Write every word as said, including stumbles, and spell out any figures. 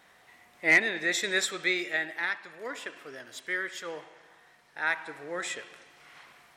And in addition, this would be an act of worship for them, a spiritual act of worship.